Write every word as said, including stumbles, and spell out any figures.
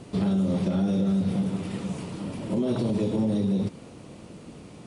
سبحانه وتعالى وما توفيقون إلا